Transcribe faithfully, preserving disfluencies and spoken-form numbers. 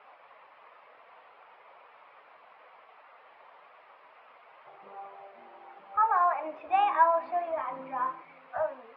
Hello, and today I will show you how to draw um,